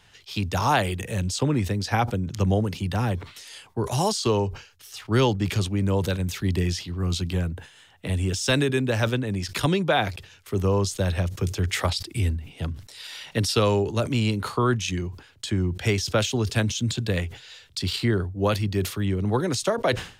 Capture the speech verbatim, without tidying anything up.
he died and so many things happened the moment he died. We're also thrilled because we know that in three days he rose again and he ascended into heaven and he's coming back for those that have put their trust in him. And so let me encourage you to pay special attention today to hear what he did for you. And we're going to start by